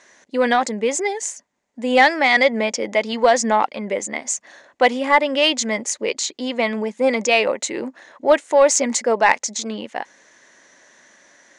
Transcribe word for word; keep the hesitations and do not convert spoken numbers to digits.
You are not in business?" The young man admitted that he was not in business, but he had engagements which, even within a day or two, would force him to go back to Geneva.